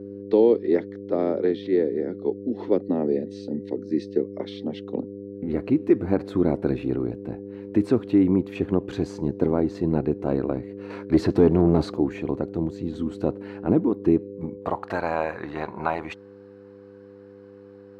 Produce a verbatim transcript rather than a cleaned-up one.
to, jak ta režie je jako úchvatná věc, jsem fakt zjistil až na škole. Jaký typ herců rád režírujete? Ty, co chtějí mít všechno přesně, trvají si na detailech. Když se to jednou naskoušelo, tak to musí zůstat. A nebo ty, pro které je na jevišti